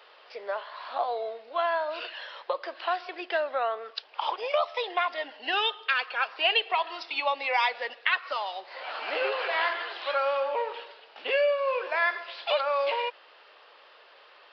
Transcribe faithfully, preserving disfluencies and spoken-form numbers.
In the whole world. What could possibly go wrong? Oh, nothing, madam. No, I can't see any problems for you on the horizon at all. New lamps for old. New lamps for old.